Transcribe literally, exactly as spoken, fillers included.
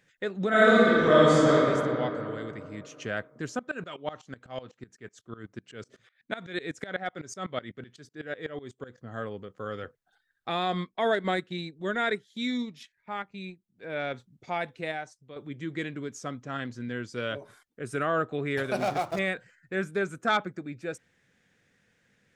It, when I look at pro stuff, they're walking away with a huge check. There's something about watching the college kids get screwed that just, not that it, it's got to happen to somebody, but it just, it, it always breaks my heart a little bit further. Um, all right, Mikey, we're not a huge hockey uh, podcast, but we do get into it sometimes. And there's a, oh. there's an article here that we just can't, there's, there's a topic that we just